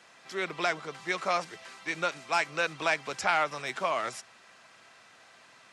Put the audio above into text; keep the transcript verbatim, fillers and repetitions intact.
Thrill the Black because Bill Cosby did nothing like nothing black but tires on their cars.